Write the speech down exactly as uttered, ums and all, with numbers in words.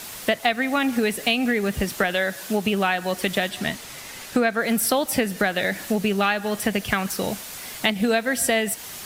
that everyone who is angry with his brother will be liable to judgment. Whoever insults his brother will be liable to the council, and whoever says